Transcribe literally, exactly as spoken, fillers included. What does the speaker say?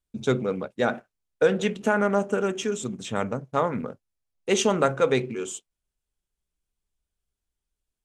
Çok normal. Ya önce bir tane anahtarı açıyorsun dışarıdan, tamam mı? beş on dakika bekliyorsun.